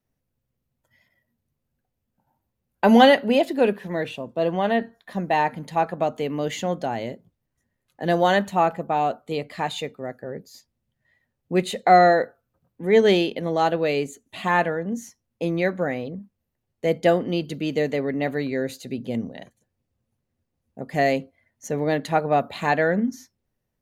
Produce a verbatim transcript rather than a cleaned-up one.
I want to, we have to go to commercial, but I want to come back and talk about the emotional diet. And I want to talk about the Akashic records, which are really, in a lot of ways, patterns in your brain that don't need to be there. They were never yours to begin with. Okay? So we're going to talk about patterns